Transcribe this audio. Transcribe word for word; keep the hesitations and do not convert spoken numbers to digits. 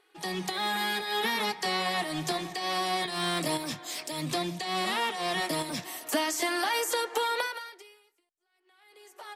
Flashing lights up on my